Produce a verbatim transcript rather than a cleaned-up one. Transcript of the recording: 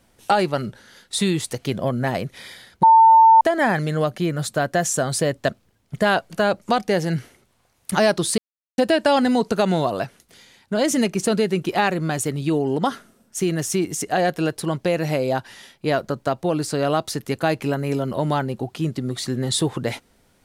aivan syystäkin on näin. Tänään minua kiinnostaa tässä on se, että tämä, tämä Vartiaisen ajatus siitä, se töitä on, niin muuttakaa muualle. No ensinnäkin se on tietenkin äärimmäisen julma. Siinä si- si- ajatella, että sulla on perhe ja, ja tota, puoliso ja lapset ja kaikilla niillä on oma niin kuin kiintymyksellinen suhde